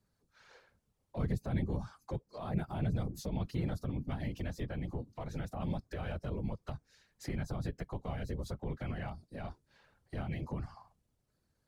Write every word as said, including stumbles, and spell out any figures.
oikeastaan niin kuin, aina, aina se on kiinnostunut, mutta mä en ikinä siitä niin kuin varsinaista ammattia ajatellut, mutta siinä se on sitten koko ajan sivussa kulkenut ja, ja, ja niin kuin